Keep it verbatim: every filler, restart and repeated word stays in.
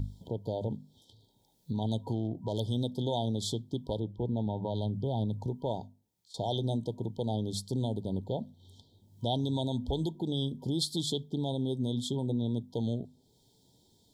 ప్రకారం మనకు బలహీనతలో ఆయన శక్తి పరిపూర్ణం అవ్వాలంటే ఆయన కృప, చాలినంత కృపను ఆయన ఇస్తున్నాడు కనుక దాన్ని మనం పొందుకుని క్రీస్తు శక్తి మన మీద నిలిచి ఉండే నిమిత్తము